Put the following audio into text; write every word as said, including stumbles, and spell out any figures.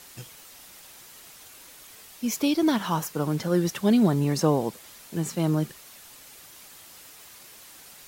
He stayed in that hospital until he was twenty-one years old, and his family